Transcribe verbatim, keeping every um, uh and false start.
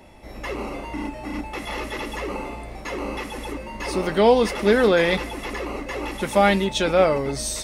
So the goal is clearly to find each of those.